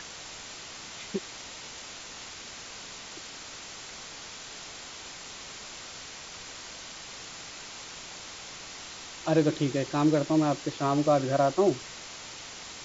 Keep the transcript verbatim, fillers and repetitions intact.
अरे तो ठीक है, काम करता हूँ मैं, आपके शाम को आज घर आता हूँ।